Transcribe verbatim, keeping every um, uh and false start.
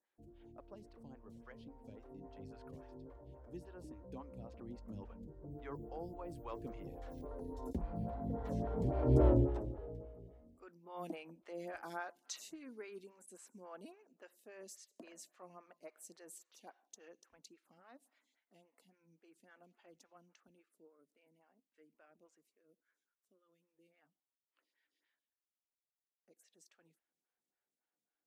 a place to find refreshing faith in Jesus Christ. Visit us in Doncaster, East Melbourne. You're always welcome here. Good morning. There are two readings this morning. The first is from Exodus chapter twenty-five and can be found on page one twenty-four of the N I V Bibles if you're following there. Exodus twenty-five.